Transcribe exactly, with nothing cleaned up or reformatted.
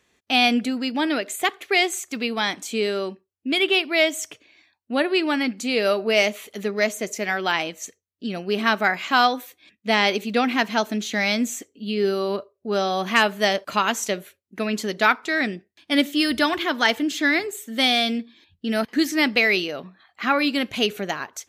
And do we want to accept risk? Do we want to mitigate risk? What do we want to do with the risk that's in our lives? You know, we have our health, that if you don't have health insurance, you will have the cost of going to the doctor. And, and if you don't have life insurance, then, you know, who's going to bury you? How are you going to pay for that?